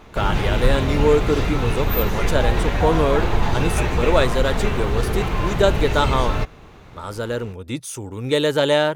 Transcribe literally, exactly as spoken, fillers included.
कार्यालयांत निवळ करपी म्हजो कर्मचाऱ्यांचो पंगड आनी सुपरवायझराची वेवस्थीत कुयदाद घेतां हांव. नाजाल्यार मदींच सोडून गेले जाल्यार?